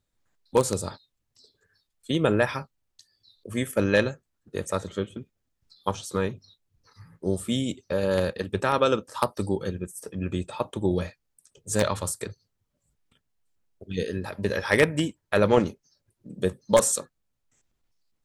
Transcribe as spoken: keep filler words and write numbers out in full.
بص يا صاحبي، في ملاحة وفي فلالة اللي هي بتاعة الفلفل، معرفش اسمها ايه. وفي آه البتاعة بقى اللي بتتحط جو اللي, بت... اللي بيتحط جواها زي قفص كده. والح- الحاجات دي ألمونيا، بتبصر.